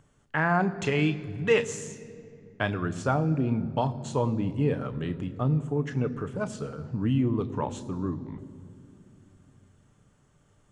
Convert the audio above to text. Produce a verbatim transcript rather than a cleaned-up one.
And take this!" And a resounding box on the ear made the unfortunate professor reel across the room.